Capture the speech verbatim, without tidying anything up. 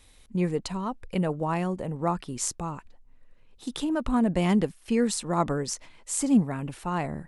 Near the top, in a wild and rocky spot, he came upon a band of fierce robbers sitting round a fire.